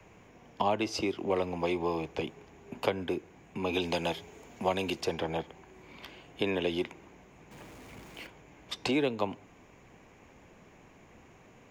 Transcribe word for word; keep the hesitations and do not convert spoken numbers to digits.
ஆடிசீர் வழங்கும் வைபவத்தை கண்டு மகிழ்ந்தனர், வணங்கிச் சென்றனர். இந்நிலையில் ஸ்ரீரங்கம்